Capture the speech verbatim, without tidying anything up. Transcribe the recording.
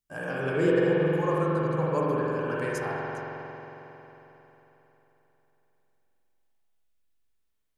اغلبيه بتحب الكوره فانت بتروح برضه للاغلبيه ساعات.